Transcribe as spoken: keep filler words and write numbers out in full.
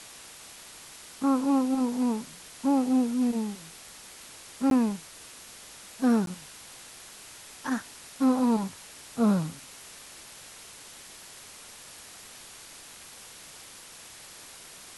うんうんうんうん。うんうんうん。うん。うん。あ、うんうん。うん。